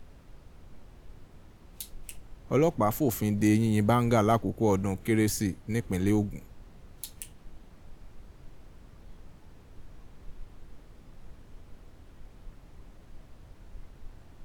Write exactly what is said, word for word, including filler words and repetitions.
Ọlọ́pàá fòfin de yínyìn báńgà lákòókò ọdún kérésì nípínlẹ̀ Ògùn.